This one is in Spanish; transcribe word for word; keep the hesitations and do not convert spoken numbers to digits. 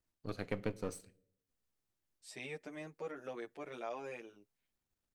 O sea, ¿qué pensaste? Sí, yo también por, lo vi por el lado del,